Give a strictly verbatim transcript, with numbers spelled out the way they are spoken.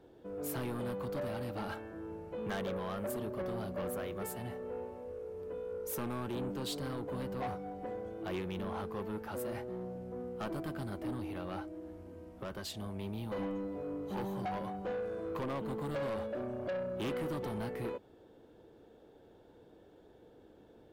さようなことであれば何も案ずることはございませぬ。その凛としたお声と歩みの運ぶ風、温かな手のひらは私の耳を、頬を、この心を幾度となく